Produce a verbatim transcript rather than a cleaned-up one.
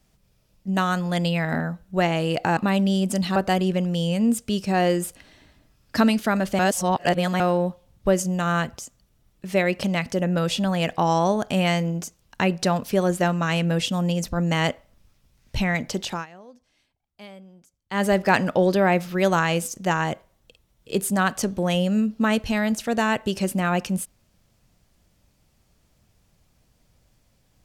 non-linear way of my needs and how what that even means, because coming from a family was not very connected emotionally at all, and I don't feel as though my emotional needs were met parent to child. And as I've gotten older, I've realized that it's not to blame my parents for that, because now I can